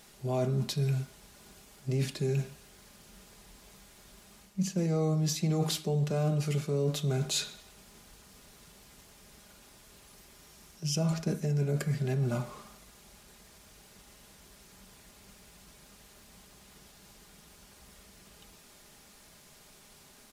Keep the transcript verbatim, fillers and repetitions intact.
warmte, liefde. Iets dat jou misschien ook spontaan vervult met een zachte innerlijke glimlach.